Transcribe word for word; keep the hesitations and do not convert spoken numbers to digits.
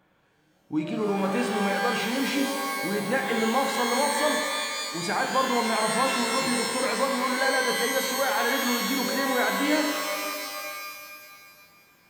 ويجي له روماتيزم وما يقدرش يمشي ويتنقل من مفصل لمفصل، وساعات برضه ما بنعرفهاش ويروح لدكتور عظام يقول له لا لا ده تلاقيه بس واقع على رجله ويديله كريم ويعديها.